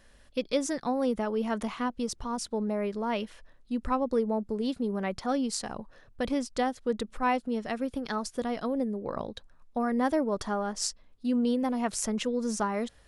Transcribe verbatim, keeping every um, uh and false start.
It isn't only that we have the happiest possible married life, you probably won't believe me when I tell you so, but his death would deprive me of everything else that I own in the world. Or another will tell us, you mean that I have sensual desires?